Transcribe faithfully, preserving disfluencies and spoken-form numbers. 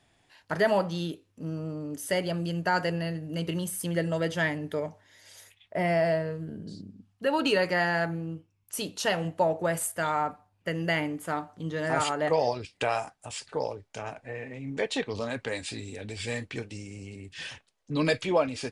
Parliamo di mh, serie ambientate nel- nei primissimi del Novecento. Ehm, devo dire che mh, sì, c'è un po' questa tendenza in generale. Ascolta, ascolta, eh, invece cosa ne pensi, ad esempio, di... Non è più anni